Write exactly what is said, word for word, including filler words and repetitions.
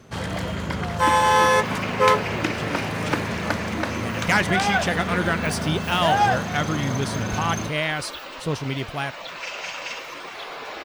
Guys, make sure you check out Underground S T L wherever you listen to podcasts, social media platforms.